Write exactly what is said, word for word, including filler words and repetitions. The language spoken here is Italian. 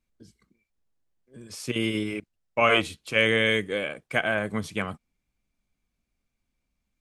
Sì, poi c'è, eh, ca- eh, come si chiama?